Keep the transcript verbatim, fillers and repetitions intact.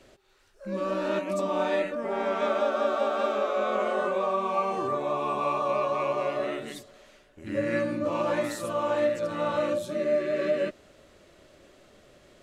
Let my prayer arise in thy sight as it